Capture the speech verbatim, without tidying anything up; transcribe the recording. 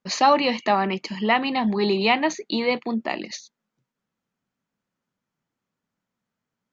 Los saurios estaban hechos láminas muy livianas y de puntales.